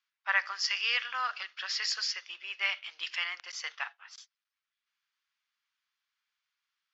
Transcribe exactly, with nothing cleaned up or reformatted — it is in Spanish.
Para conseguirlo, el proceso se divide en diferentes etapas.